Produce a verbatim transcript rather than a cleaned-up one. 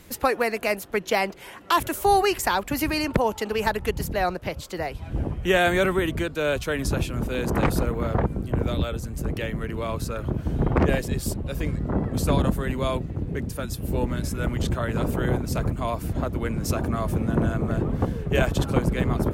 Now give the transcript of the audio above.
Point win against Bridgend. After four weeks out, was it really important that we had a good display on the pitch today? Yeah, we had a really good uh, training session on Thursday, so um, you know that led us into the game really well. So yeah, it's, it's, I think we started off really well, big defensive performance, and then we just carried that through in the second half. Had the win in the second half, and then um, uh, yeah, just closed the game out.